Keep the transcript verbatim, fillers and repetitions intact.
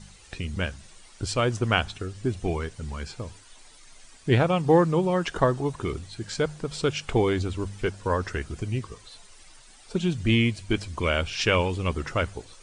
Fifteen men, besides the master, his boy, and myself. We had on board no large cargo of goods, except of such toys as were fit for our trade with the negroes, such as beads, bits of glass, shells, and other trifles.